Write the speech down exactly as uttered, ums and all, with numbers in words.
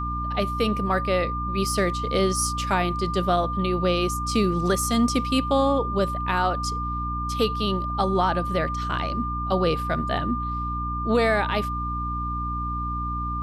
I think market research is trying to develop new ways to listen to people without taking a lot of their time away from them. Where I